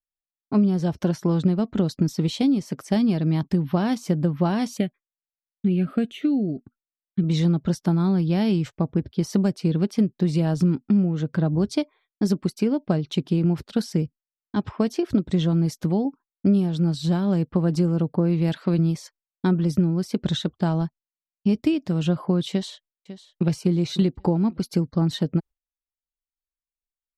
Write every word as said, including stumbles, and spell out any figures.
«У меня завтра сложный вопрос на совещании с акционерами, а ты Вася, да Вася...» «Но я хочу...» — обиженно простонала я и в попытке саботировать энтузиазм мужа к работе запустила пальчики ему в трусы. Обхватив напряженный ствол, нежно сжала и поводила рукой вверх-вниз. Облизнулась и прошептала: «И ты тоже хочешь?» Василий шлепком опустил планшет на